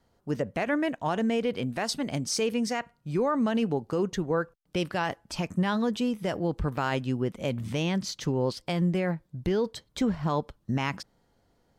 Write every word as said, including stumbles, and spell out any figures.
With a Betterment automated investment and savings app, your money will go to work. They've got technology that will provide you with advanced tools, and they're built to help max.